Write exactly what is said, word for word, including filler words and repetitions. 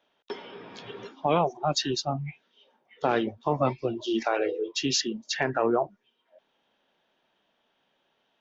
海牛蝦刺身，大鹽拖兩盤義大利軟芝士青豆蓉